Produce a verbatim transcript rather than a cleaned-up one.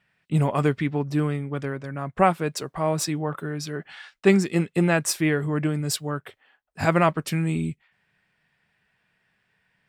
you know, other people doing, whether they're nonprofits or policy workers or things in in that sphere who are doing this work, have an opportunity